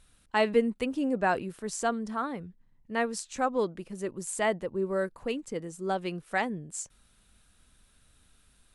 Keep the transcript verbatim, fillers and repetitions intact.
I've been thinking about you for some time, and I was troubled because it was said that we were acquainted as loving friends.